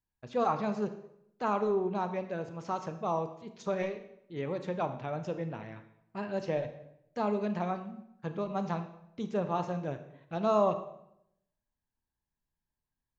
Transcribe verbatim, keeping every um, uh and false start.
就好像是大陆那边的什么沙尘暴一吹，也会吹到我们台湾这边来啊。啊，而且大陆跟台湾很多蛮常地震发生的，然后